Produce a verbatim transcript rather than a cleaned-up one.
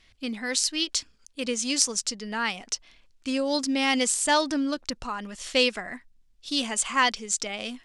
In her suite, it is useless to deny it, the old man is seldom looked upon with favour. He has had his day.